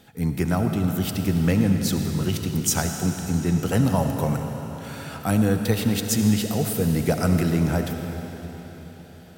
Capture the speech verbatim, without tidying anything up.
in genau den richtigen Mengen zum richtigen Zeitpunkt in den Brennraum kommen. Eine technisch ziemlich aufwendige Angelegenheit.